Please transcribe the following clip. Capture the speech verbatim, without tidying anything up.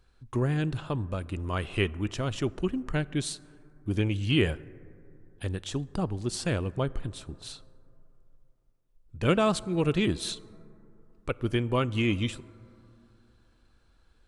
grand humbug in my head which I shall put in practice within a year, and it shall double the sale of my pencils. Don't ask me what it is, but within one year you shall...